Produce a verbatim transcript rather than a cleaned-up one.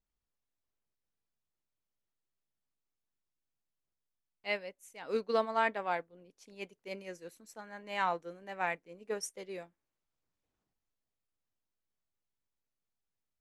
Evet, yani uygulamalar da var bunun için. Yediklerini yazıyorsun, sana ne aldığını, ne verdiğini gösteriyor.